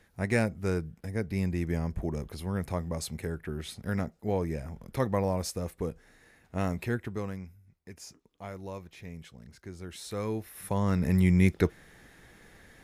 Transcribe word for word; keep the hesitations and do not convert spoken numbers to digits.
I got the I got D and D Beyond pulled up because we're going to talk about some characters, or not. Well, yeah, talk about a lot of stuff, but um, character building. It's I love changelings because they're so fun and unique to.